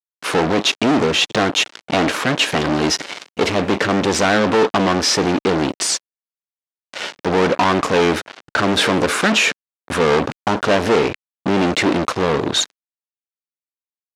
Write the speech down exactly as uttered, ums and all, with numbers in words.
for which English, Dutch, and French families it had become desirable among city elites. The word enclave comes from the French verb enclaver, meaning to enclose.